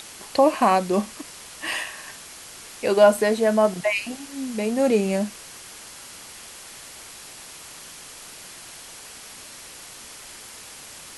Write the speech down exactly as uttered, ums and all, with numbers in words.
torrado. Eu gosto da gema bem, bem durinha.